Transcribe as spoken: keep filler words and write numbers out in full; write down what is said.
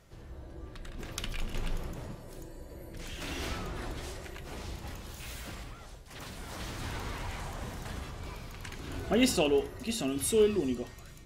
Ma chi sono? Chi sono? Il solo e l'unico.